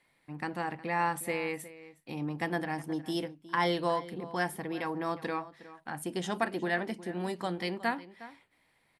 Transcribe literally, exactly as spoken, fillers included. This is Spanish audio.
Me encanta dar clases, eh, me encanta transmitir algo que le pueda servir a un otro. Así que yo particularmente estoy muy contenta